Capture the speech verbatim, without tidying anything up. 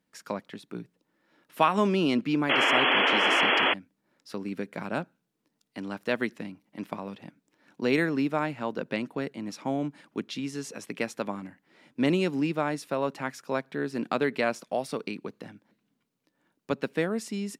tax collector's booth. "Follow me and be my disciple," Jesus said to him. So Levi got up and left everything and followed him. Later, Levi held a banquet in his home with Jesus as the guest of honor. Many of Levi's fellow tax collectors and other guests also ate with them. But the Pharisees